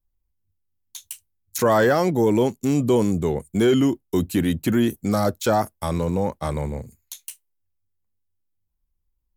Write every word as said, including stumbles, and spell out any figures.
Trayangulu ndụ ndụ n'elu okirikiri na-acha anụnụ anụnụ.